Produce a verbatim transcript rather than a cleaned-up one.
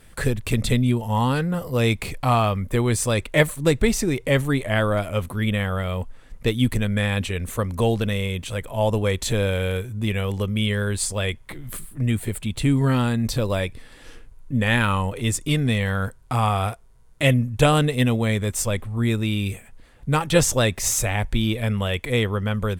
could continue on. Like um there was like ev- like basically every era of Green Arrow that you can imagine, from Golden Age like all the way to, you know, Lemire's like f- New fifty-two run to like now, is in there uh and done in a way that's like really not just like sappy and like, hey, remember